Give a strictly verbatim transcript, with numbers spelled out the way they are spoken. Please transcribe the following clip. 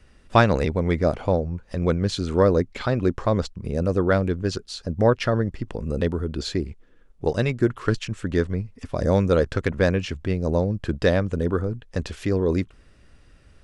Finally, when we got home, and when Missus Roylake kindly promised me another round of visits and more charming people in the neighborhood to see, will any good Christian forgive me if I own that I took advantage of being alone to damn the neighborhood and to feel relieved?